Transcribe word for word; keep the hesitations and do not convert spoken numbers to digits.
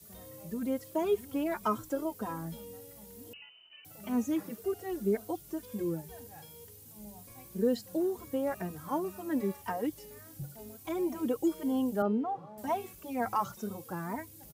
Doe dit vijf keer achter elkaar. En zet je voeten weer op de vloer. Rust ongeveer een halve minuut uit en doe de oefening dan nog vijf keer achter elkaar